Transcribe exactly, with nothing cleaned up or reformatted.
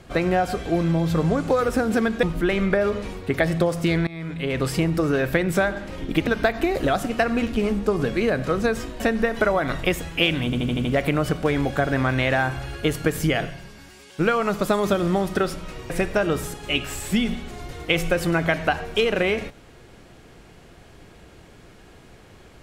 tengas un monstruo muy poderoso en el cementerio, un Flame Bell, que casi todos tienen eh, doscientos de defensa, y que el ataque le vas a quitar mil quinientos de vida. Entonces, pero bueno, es N, ya que no se puede invocar de manera especial. Luego nos pasamos a los monstruos Z, los Exceed. Esta es una carta R.